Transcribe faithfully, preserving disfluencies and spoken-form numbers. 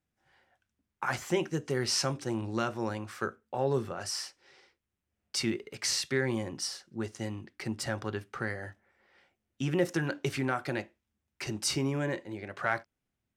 I think that there's something leveling for all of us to experience within contemplative prayer, even if they're not, if you're not going to continue in it and you're going to practice